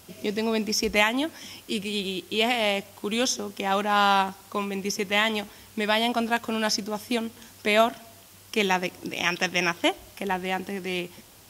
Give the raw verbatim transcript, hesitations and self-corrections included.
Yo tengo veintisiete años y, y, y es curioso que ahora con veintisiete años me vaya a encontrar con una situación peor que la de, de antes de nacer, que la de antes de,